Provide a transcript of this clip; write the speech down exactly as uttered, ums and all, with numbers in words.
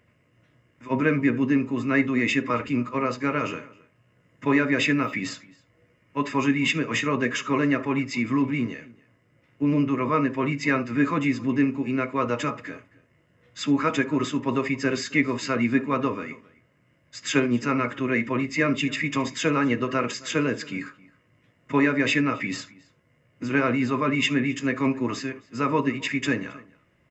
W obrębie budynku znajduje się parking oraz garaże. Pojawia się napis: otworzyliśmy ośrodek szkolenia policji w Lublinie. Umundurowany policjant wychodzi z budynku i nakłada czapkę. Słuchacze kursu podoficerskiego w sali wykładowej. Strzelnica, na której policjanci ćwiczą strzelanie do tarcz strzeleckich. Pojawia się napis: zrealizowaliśmy liczne konkursy, zawody i ćwiczenia.